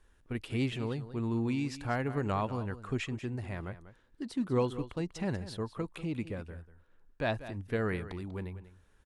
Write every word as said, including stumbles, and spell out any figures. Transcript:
But occasionally, when Louise tired of her novel and her cushions in the hammock, the two girls would play tennis or croquet together, Beth invariably winning.